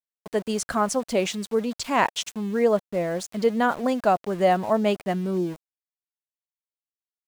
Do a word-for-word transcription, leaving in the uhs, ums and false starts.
that these consultations were detached from real affairs and did not link up with them or make them move.